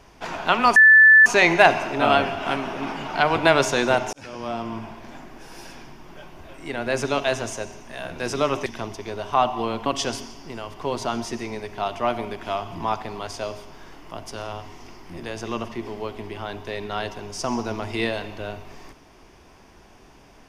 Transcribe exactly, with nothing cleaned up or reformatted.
I'm not saying that, you know, I, I'm, I would never say that. So, um, you know, there's a lot, as I said, uh, there's a lot of things come together. Hard work, not just, you know, of course I'm sitting in the car, driving the car, Mark and myself, but uh, there's a lot of people working behind day and night, and some of them are here, and uh,